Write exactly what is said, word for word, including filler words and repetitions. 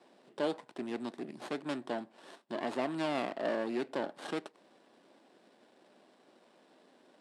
Toľko k tým jednotlivým segmentom. No a za mňa je to všetko